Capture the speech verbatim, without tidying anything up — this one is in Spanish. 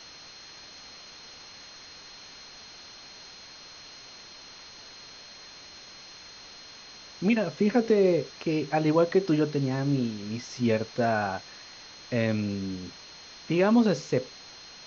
Mira, fíjate que al igual que tú, yo tenía mi, mi cierta, em, digamos,